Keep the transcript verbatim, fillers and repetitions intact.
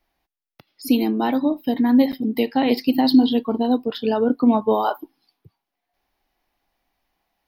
Sin embargo, Fernández-Fonteca es quizás más recordado por su labor como abogado.